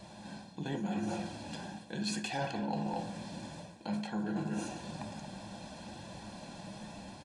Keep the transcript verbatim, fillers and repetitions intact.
Lima is the capital of Peru.